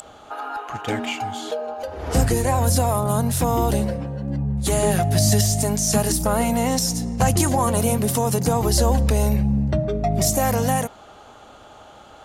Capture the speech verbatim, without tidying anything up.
Productions. Look at how it's all unfolding. Yeah, persistence at its finest. Like you wanted in before the door was open. Instead of letting